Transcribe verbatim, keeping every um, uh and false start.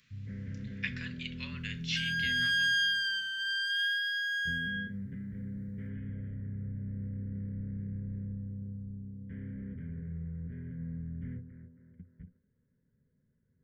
I can't eat all the chicken apa.